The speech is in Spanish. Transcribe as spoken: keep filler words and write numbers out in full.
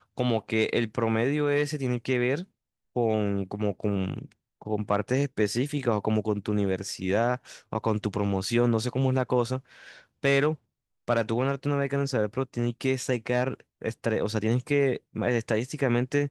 como que el promedio ese tiene que ver con, como con, con partes específicas o como con tu universidad o con tu promoción, no sé cómo es la cosa, pero para tú ganarte una beca en el Saber Pro tienes que sacar, estre- o sea, tienes que ma- estadísticamente